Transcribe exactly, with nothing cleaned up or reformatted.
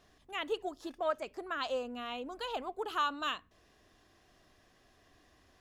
งานที่กูคิดโปรเจกต์ขึ้นมาเองไงมึงก็เห็นว่ากูทำอ่ะ